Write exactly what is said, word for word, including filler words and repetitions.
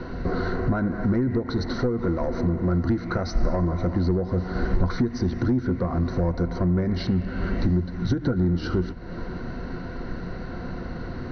Mein Mailbox ist vollgelaufen und mein Briefkasten auch noch. Ich habe diese Woche noch vierzig Briefe beantwortet von Menschen, die mit Sütterlin-Schrift